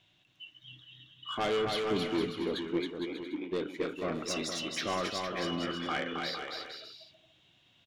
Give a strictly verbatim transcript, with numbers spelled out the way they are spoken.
Hires Woodville was great to Philadelphia pharmacist Charles Elmer Hires.